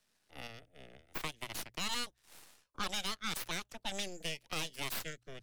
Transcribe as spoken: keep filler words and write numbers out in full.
fegyveresek ellen, amire azt láttuk, hogy mindig egyre szűkült